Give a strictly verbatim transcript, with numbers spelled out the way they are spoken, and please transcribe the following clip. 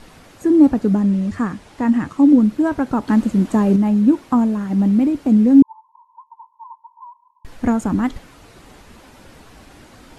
ซึ่งในปัจจุบันนี้ค่ะการหาข้อมูลเพื่อประกอบการตัดสินใจในยุคออนไลน์มันไม่ได้เป็นเรื่องเราสามารถ